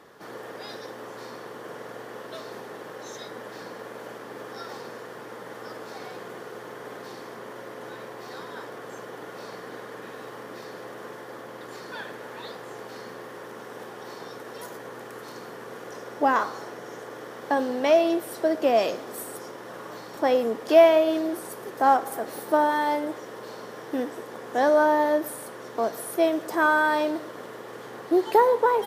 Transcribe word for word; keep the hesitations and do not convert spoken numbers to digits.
Wow, amazed with games. Playing games, lots of fun, gorillas, all at the same time. You got a wife.